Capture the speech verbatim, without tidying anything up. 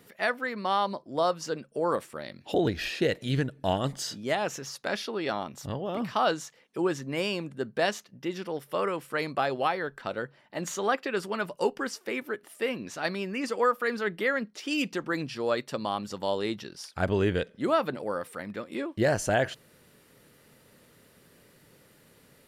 Every mom loves an Aura frame. Holy shit, even aunts? Yes, especially aunts. Oh, wow. Because it was named the best digital photo frame by Wirecutter and selected as one of Oprah's favorite things. I mean, these Aura frames are guaranteed to bring joy to moms of all ages. I believe it. You have an Aura frame, don't you? Yes, I actually...